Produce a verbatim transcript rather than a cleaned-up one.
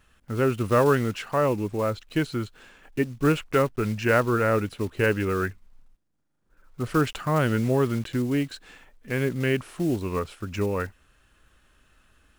As I was devouring the child with last kisses, it brisked up and jabbered out its vocabulary. The first time in more than two weeks, and it made fools of us for joy.